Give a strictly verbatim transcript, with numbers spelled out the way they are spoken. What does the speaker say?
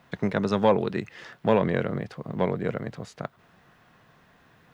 inkább ez a valódi, valami örömét, valódi örömét hoztál.